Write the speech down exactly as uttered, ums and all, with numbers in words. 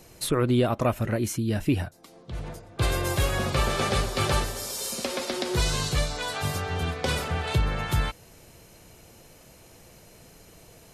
السعودية أطراف الرئيسية فيها.